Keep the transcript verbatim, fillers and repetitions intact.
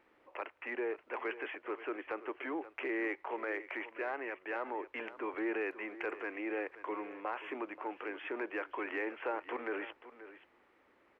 partire da queste situazioni, tanto più che come cristiani abbiamo il dovere di intervenire con un massimo di comprensione e di accoglienza pur nel rispetto